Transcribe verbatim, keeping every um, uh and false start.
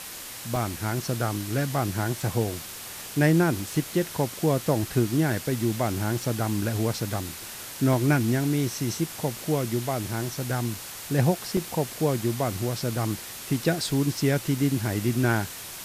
บ้านหางสะดำและบ้านหางสะโหงในนั้นสิบเจ็ดครอบครัวต้องถูกย้ายไปอยู่บ้านหางสะดำและหัวสะดำนอกนั้นยังมีสี่สิบครอบครัวอยู่บ้านหางสะดำและหกสิบครอบครัวอยู่บ้านหัวสะดำที่จะสูญเสียที่ดินไหดินนา